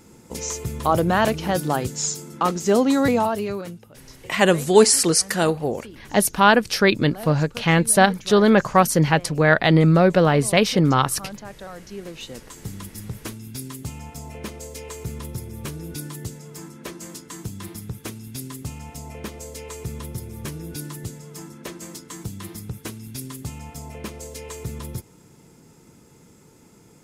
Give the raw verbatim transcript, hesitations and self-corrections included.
Automatic headlights, auxiliary audio input. Had a voiceless cohort. As part of treatment for her cancer, Julima Crossan had to wear an immobilisation mask. Contact our dealership.